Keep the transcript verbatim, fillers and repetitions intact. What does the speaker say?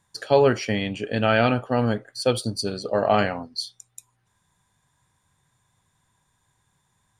Color change in ionochromic substances are ions.